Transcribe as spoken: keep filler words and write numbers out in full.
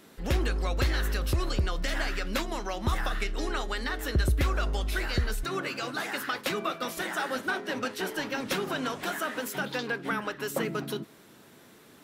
Room to grow and I still truly know that I am numero, my fucking uno, and that's indisputable. Treating the studio like it's my cubicle since I was nothing but just a young juvenile, cause I've been stuck underground with the saber tooth.